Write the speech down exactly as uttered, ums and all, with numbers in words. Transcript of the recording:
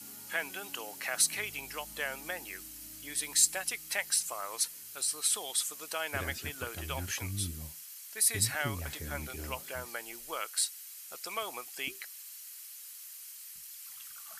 pendant or cascading drop-down menu using static text files as the source for the dynamically loaded options. This is how a dependent drop-down menu works. At the moment, the